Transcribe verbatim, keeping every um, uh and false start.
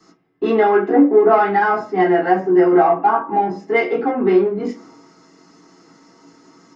Inoltre curò in Austria e nel resto d'Europa mostre e convegni di